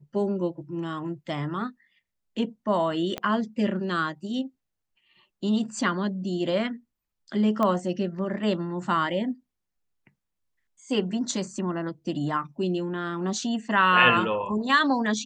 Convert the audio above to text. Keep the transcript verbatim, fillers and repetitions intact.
pongo una- un tema e poi alternati iniziamo a dire le cose che vorremmo fare se vincessimo la lotteria. Quindi una, una cifra, Bello. poniamo una cifra